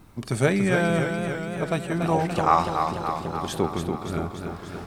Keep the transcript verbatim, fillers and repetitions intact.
Op tv, uh, dat had je wel op? Ja, de stokken, stokken, stokken.